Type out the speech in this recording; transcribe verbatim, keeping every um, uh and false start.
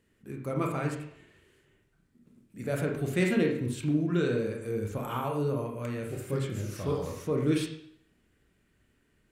Det gør mig faktisk i hvert fald professionelt en smule øh, forarvet, og, og jeg får, får lyst